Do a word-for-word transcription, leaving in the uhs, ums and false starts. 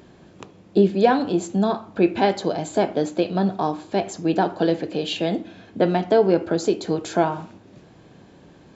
If Yang is not prepared to accept the statement of facts without qualification, the matter will proceed to trial.